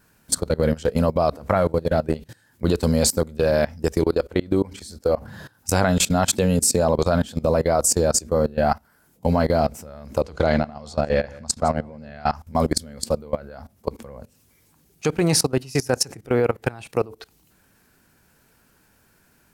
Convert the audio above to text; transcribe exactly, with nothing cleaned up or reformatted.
tak verím, že InnoBat práve bude rady. Bude to miesto, kde, kde tí ľudia prídu, či sú to zahraniční návštevníci alebo zahraničné delegácie a si povedia, oh my god, táto krajina naozaj je na správnej vlne a mali by sme ju sledovať a podporovať. Čo priniesol dvetisícdvadsaťjeden rok pre náš produkt?